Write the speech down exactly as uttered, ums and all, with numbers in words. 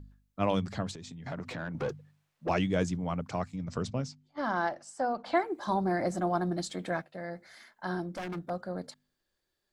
not only the conversation you had with Karen, but why you guys even wound up talking in the first place? Yeah, so Karen Palmer is an Awana Ministry Director um, down in Boca Raton.